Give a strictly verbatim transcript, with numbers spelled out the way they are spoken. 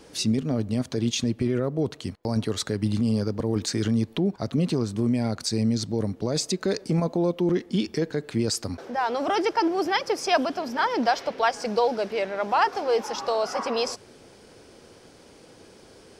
Всемирного дня вторичной переработки. Волонтерское объединение «Добровольцы Ирниту» отметилось двумя акциями: сбором пластика и макулатуры и эко-квестом. Да, ну вроде как бы, знаете, все об этом знают, да, что пластик долго перерабатывается, что с этим есть